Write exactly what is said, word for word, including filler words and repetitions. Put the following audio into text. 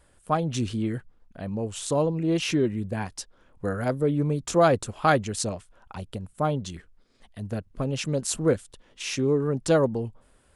find you here, I most solemnly assure you that, wherever you may try to hide yourself, I can find you, and that punishment swift, sure, and terrible